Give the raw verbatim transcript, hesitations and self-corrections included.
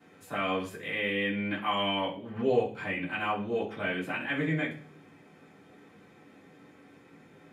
ourselves in our war paint and our war clothes and everything that